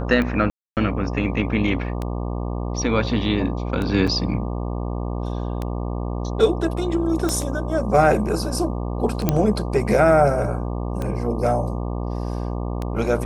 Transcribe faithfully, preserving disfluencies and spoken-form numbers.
até final de semana, quando você tem tempo livre? O que você gosta de fazer, assim? Eu depende muito assim da minha vibe. Às vezes eu curto muito pegar, né, jogar um, jogar